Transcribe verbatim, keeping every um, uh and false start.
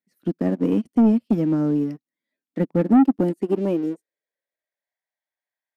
disfrutar de este viaje llamado vida. Recuerden que pueden seguirme en Instagram